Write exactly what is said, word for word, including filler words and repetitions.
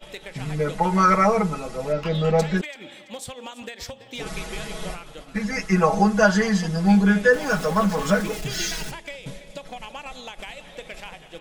Me pongo a grabarme lo que voy a hacer durante... Sí, sí, y lo junta así sin ningún criterio a tomar por saco.